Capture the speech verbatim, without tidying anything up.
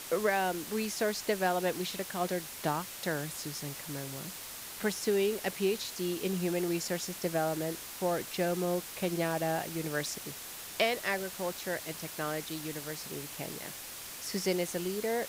um, resource development. We should have called her Doctor Susan Kamanwa. Pursuing a P H D in Human Resources Development for Jomo Kenyatta University and Agriculture and Technology University in Kenya. Susan is a leader